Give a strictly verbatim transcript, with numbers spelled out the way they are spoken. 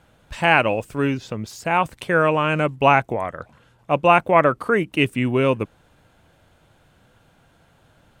paddle through some South Carolina Blackwater, a Blackwater Creek, if you will. The